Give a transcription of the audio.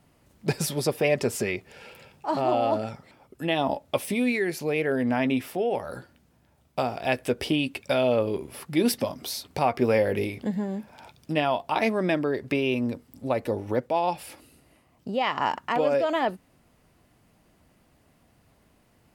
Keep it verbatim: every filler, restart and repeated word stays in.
This was a fantasy. Uh, now, a few years later in ninety-four, uh, at the peak of Goosebumps popularity, mm-hmm. now, I remember it being like a ripoff. Yeah, I was going to...